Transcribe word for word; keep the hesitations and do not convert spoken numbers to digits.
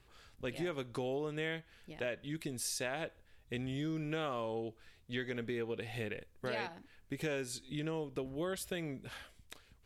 Like yeah. you have a goal in there yeah. that you can set and you know you're going to be able to hit it, right? Yeah. Because, you know, the worst thing